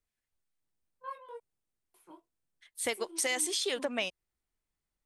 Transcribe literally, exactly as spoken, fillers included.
Você, go- você assistiu também?